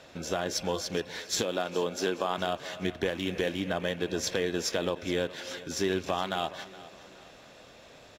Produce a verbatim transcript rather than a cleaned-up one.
Seismus mit Sörlando und Silvana, mit Berlin. Berlin am Ende des Feldes galoppiert. Silvana